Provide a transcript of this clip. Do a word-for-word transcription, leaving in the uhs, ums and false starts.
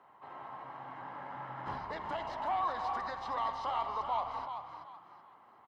It takes courage to get you outside of the box.